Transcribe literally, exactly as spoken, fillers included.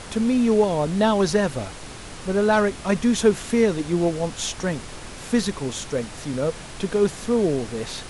To me you are, now as ever. But Alaric, I do so fear that you will want strength, physical strength, you know, to go through all this.